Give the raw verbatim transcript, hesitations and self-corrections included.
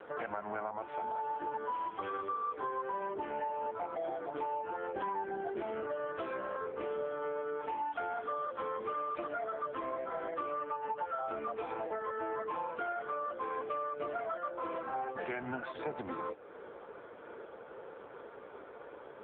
Emanuela Mazzanatti. Ken Sedmi.